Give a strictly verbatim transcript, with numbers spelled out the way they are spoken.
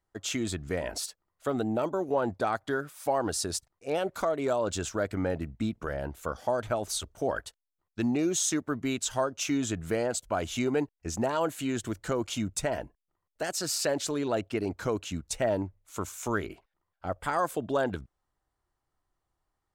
choose Advanced. From the number one doctor, pharmacist, and cardiologist recommended Beet brand for heart health support, the new Super Beets Heart Chews Advanced by Human is now infused with Co Q ten. That's essentially like getting Co Q ten for free. Our powerful blend of